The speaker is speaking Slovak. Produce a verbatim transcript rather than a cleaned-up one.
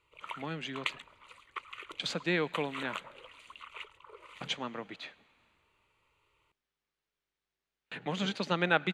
v mojom živote? Čo sa deje okolo mňa? A čo mám robiť? Možno, že to znamená byť